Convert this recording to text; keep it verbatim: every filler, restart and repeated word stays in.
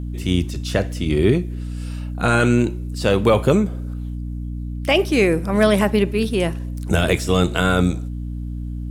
to chat to you. Um, so welcome. Thank you. I'm really happy to be here. No, excellent. Um,